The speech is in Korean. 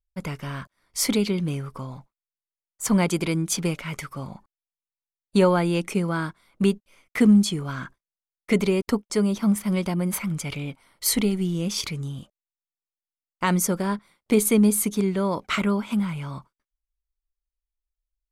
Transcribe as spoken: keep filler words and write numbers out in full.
하다가 수레를 메우고 송아지들은 집에 가두고 여호와의 궤와 및 금쥐와 그들의 독종의 형상을 담은 상자를 수레 위에 실으니 암소가 베세메스 길로 바로 행하여